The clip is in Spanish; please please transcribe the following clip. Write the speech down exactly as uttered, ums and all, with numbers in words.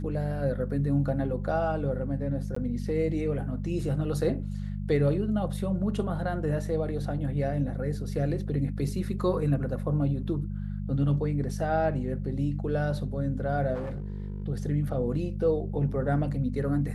película, de repente en un canal local, o de repente en nuestra miniserie, o las noticias, no lo sé. Pero hay una opción mucho más grande de hace varios años ya en las redes sociales, pero en específico en la plataforma YouTube, donde uno puede ingresar y ver películas, o puede entrar a ver tu streaming favorito, o el programa que emitieron antes